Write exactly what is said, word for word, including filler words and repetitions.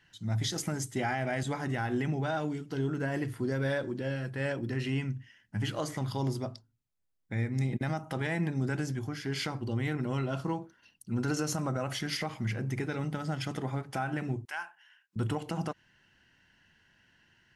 ما فيش اصلا استيعاب، عايز واحد يعلمه بقى ويفضل يقول له ده الف وده باء وده تاء وده جيم. ما فيش اصلا خالص بقى. فاهمني؟ انما الطبيعي ان المدرس بيخش يشرح بضمير من اوله لاخره. المدرس ده مثلا ما بيعرفش يشرح، مش قد كده. لو انت مثلا شاطر وحابب تتعلم وبتاع، بتروح تحضر